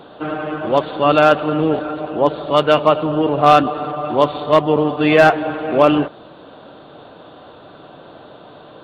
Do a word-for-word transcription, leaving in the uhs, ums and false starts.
والصلاة نور، والصدقة برهان، والصبر ضياء، وال